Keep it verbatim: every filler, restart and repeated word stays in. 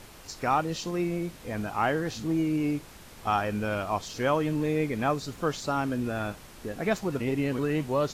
Scottish League and the Irish League uh, and the Australian League, and that was the first time in the, yeah. I guess what the Canadian League was